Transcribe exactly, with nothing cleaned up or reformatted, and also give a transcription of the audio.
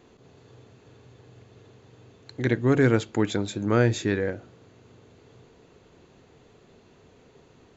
григорий распутин седьмая серия